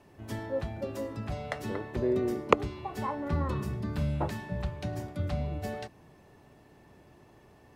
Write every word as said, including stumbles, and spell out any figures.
그래.